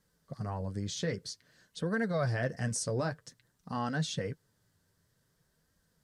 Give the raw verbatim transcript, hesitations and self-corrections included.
on all of these shapes. So we're going to go ahead and select on a shape.